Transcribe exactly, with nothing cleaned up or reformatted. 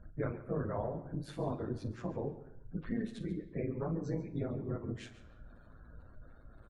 Young Erdal, whose father is in trouble, appears to be a promising young revolutionary.